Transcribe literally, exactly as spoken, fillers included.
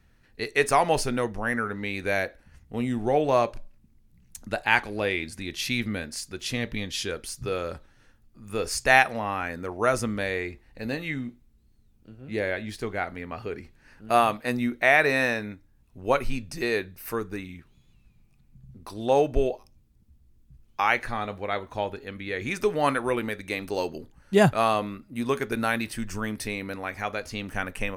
It's almost a no-brainer to me that when you roll up the accolades, the achievements, the championships, the the stat line, the resume, and then you, mm-hmm. yeah, you still got me in my hoodie, mm-hmm. um, and you add in what he did for the global icon of what I would call the N B A. He's the one that really made the game global. Yeah. Um, you look at the ninety-two Dream Team and like how that team kind of came